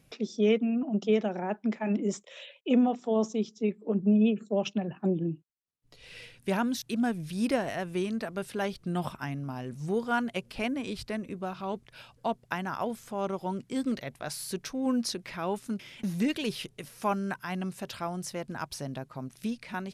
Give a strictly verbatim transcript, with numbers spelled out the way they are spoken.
wirklich jeden und jeder raten kann, ist immer vorsichtig und nie vorschnell handeln. Wir haben es immer wieder erwähnt, aber vielleicht noch einmal. Woran erkenne ich denn überhaupt, ob eine Aufforderung, irgendetwas zu tun, zu kaufen, wirklich von einem vertrauenswerten Absender kommt? Wie kann ich